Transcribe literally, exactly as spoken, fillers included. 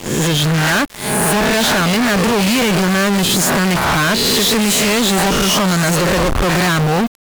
żna. Zapraszamy na drugi regionalny przystanek P A K. Cieszymy się, że zaproszono nas do tego programu.